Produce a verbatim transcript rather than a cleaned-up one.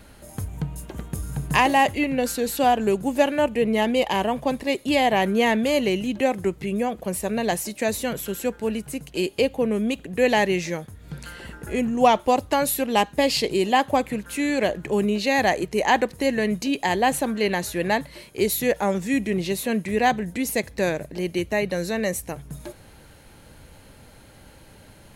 À la une ce soir, le gouverneur de Niamey a rencontré hier à Niamey les leaders d'opinion concernant la situation sociopolitique et économique de la région. Une loi portant sur la pêche et l'aquaculture au Niger a été adoptée lundi à l'Assemblée nationale et ce en vue d'une gestion durable du secteur. Les détails dans un instant.